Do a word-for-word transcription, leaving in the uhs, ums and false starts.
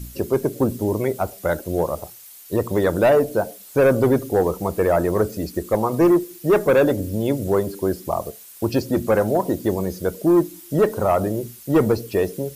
чіпити культурний аспект ворога. Як виявляється, серед довідкових матеріалів російських командирів є перелік днів воїнської слави. У числі перемог, які вони святкують, є крадені, є безчесні